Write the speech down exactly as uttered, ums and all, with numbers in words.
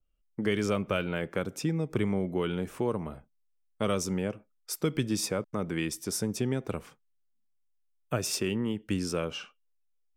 Горизонтальная картина прямоугольной формы. Размер сто пятьдесят на двести сантиметров. Осенний пейзаж.